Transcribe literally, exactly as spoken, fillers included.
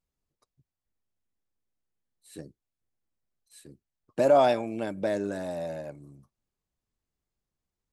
Sì, sì. Però è un bel, ehm,